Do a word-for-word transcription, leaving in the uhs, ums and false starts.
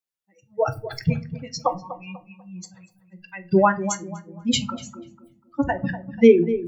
What what can can stop me is like I don't want this this because I play.